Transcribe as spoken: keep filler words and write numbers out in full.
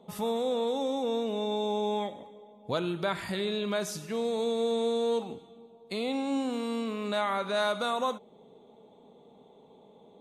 والبحر المسجور إن عذاب رب